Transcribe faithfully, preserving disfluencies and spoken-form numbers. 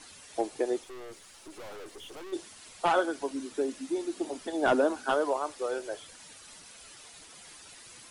ممکنه که ظاهر بشه، ولی فرقش با ویروس‌های دیگه اینه که ممکنه این علائم همه با هم ظاهر نشه.